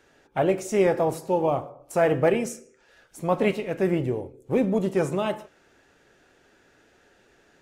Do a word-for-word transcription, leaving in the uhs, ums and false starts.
Алексея Толстого «Царь Борис», смотрите это видео. Вы будете знать,